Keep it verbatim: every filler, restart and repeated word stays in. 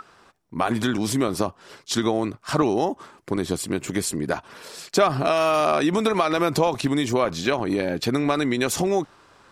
많이들 웃으면서 즐거운 하루 보내셨으면 좋겠습니다. 자, 아, 이분들 만나면 더 기분이 좋아지죠. 예, 재능 많은 미녀 성우